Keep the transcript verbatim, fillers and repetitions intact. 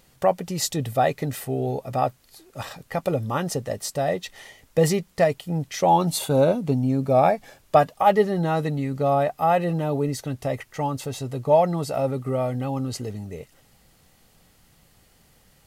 property stood vacant for about a couple of months at that stage, busy taking transfer, the new guy, but I didn't know the new guy. I didn't know when he's going to take transfer, so the garden was overgrown. No one was living there.